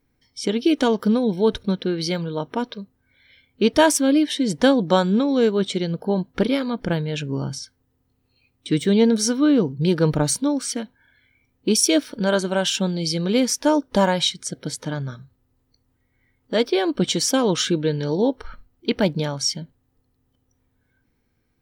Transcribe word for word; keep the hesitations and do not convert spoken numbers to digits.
Сергей толкнул воткнутую в землю лопату, и та, свалившись, долбанула его черенком прямо промеж глаз. Тютюнин взвыл, мигом проснулся и, сев на разворошенной земле, стал таращиться по сторонам. Затем почесал ушибленный лоб и поднялся.